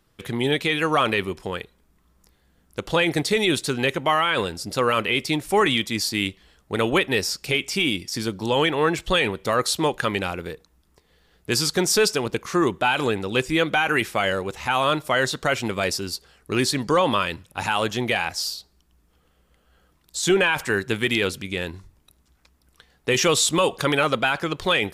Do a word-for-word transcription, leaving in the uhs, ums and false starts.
communicated a rendezvous point. The plane continues to the Nicobar Islands until around eighteen forty U T C, when a witness, K T, sees a glowing orange plane with dark smoke coming out of it. This is consistent with the crew battling the lithium battery fire with halon fire suppression devices, releasing bromine, a halogen gas. Soon after, the videos begin. They show smoke coming out of the back of the plane,